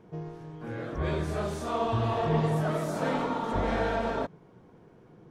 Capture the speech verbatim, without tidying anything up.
There is a song.